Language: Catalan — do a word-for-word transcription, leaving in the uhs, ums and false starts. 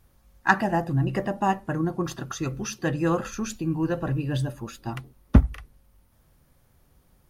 Ha quedat una mica tapat per una construcció posterior sostinguda per bigues de fusta.